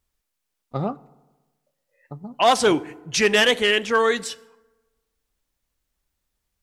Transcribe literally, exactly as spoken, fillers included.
Uh-huh. Uh-huh. Also, genetic androids